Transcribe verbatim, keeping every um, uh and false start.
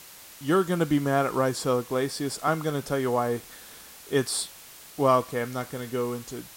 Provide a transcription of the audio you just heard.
you're going to be mad at Raisel Iglesias. I'm going to tell you why it's... Well, okay, I'm not going to go into